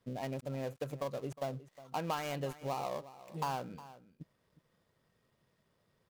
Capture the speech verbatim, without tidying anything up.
I know something that's difficult, at least on, on my end as well. Um,